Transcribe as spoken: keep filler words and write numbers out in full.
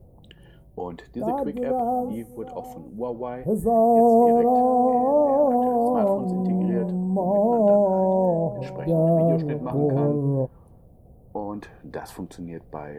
Und diese Quick-App, die wird auch von Huawei jetzt direkt in der Smartphones integriert, womit man dann halt entsprechend Videoschnitt machen kann. Und das funktioniert bei